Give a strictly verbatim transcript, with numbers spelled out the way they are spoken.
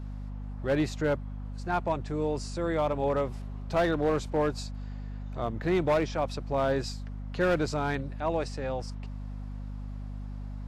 Ready Strip, Snap-on Tools, Surrey Automotive, Tiger Motorsports, um, Canadian Body Shop Supplies, Cara Design, Alloy Sales,